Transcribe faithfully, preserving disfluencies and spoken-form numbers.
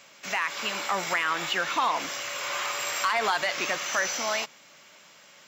vacuum around your home. I love it because personally,